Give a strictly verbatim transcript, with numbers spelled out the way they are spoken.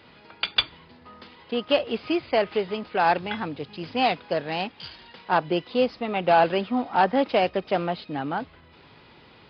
ठीक है, इसी सेल्फ रेजिंग फ्लावर में हम जो चीजें ऐड कर रहे हैं, आप देखिए इसमें मैं डाल रही हूँ आधा चाय का चम्मच नमक,